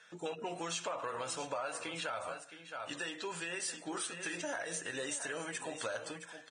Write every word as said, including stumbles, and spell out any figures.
compra um curso, tipo, a programação básica em Java. E daí tu vê esse curso, trinta reais, ele é extremamente completo.